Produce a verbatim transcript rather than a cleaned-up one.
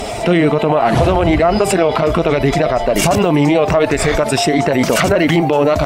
ということもあり、子供にランドセルを買うことができなかったり、パンの耳を食べて生活していたりと、かなり貧乏な